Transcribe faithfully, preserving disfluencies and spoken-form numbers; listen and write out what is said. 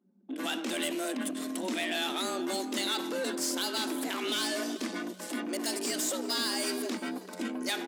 Droite de l'émeute, trouvez-leur un bon thérapeute, ça va faire mal. Metal Gear Survive, y'a